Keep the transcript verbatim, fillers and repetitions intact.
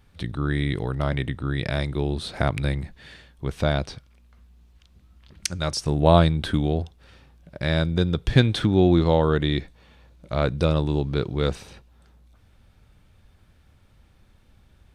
degree or ninety degree angles happening with that. And that's the line tool. And then the pen tool we've already uh, done a little bit with.